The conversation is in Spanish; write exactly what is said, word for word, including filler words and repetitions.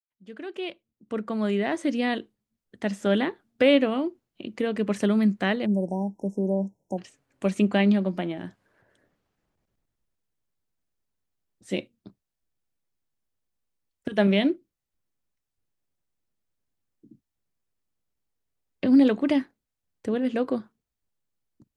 Yo creo que por comodidad sería estar sola, pero eh, creo que por salud mental, en verdad, prefiero estar s- por cinco años acompañada. Sí. ¿Tú también? Es una locura. Te vuelves loco.